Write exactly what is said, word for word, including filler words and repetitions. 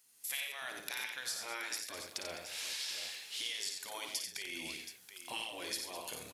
famer in the Packers' eyes, but uh, he is going to be always welcome